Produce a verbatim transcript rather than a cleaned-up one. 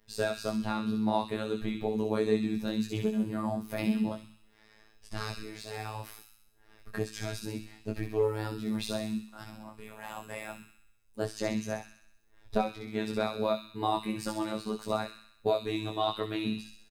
yourself sometimes and mocking other people the way they do things, even in your own family. Stop yourself. Because trust me, the people around you are saying, I don't want to be around them. Let's change that. Talk to your kids about what mocking someone else looks like, what being a mocker means.